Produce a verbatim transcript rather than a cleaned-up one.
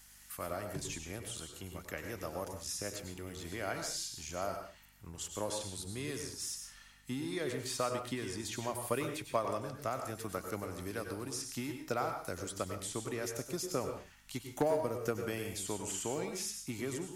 fará investimentos aqui em Vacaria da ordem de sete milhões de reais, já nos próximos meses. E a gente sabe que existe uma frente parlamentar dentro da Câmara de Vereadores que trata justamente sobre esta questão, que cobra também soluções e resultados.